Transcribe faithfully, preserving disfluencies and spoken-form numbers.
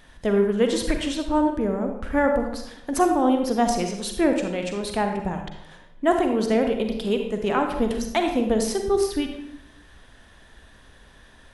There were religious pictures upon the bureau, prayer books, and some volumes of essays of a spiritual nature were scattered about. Nothing was there to indicate that the occupant was anything but a simple, sweet